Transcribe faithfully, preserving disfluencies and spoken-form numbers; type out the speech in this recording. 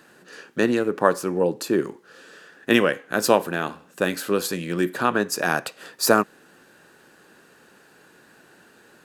Many other parts of the world too. Anyway, that's all for now. Thanks for listening. You can leave comments at sound